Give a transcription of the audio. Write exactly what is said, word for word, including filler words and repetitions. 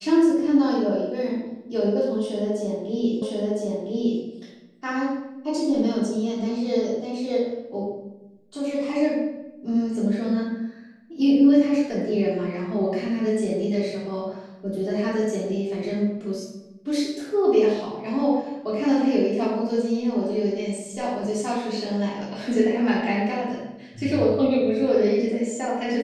上次看到有一个人，有一个同学的简历，同学的简历，他他之前没有经验，但是但是我就是他是嗯怎么说呢？因因为他是本地人嘛，然后我看他的简历的时候，我觉得他的简历反正不是不是特别好，然后我看到他有一条工作经验，我就有点笑，我就笑出声来了，我觉得还蛮尴尬的，就是我控制不住，我就一直在笑，他就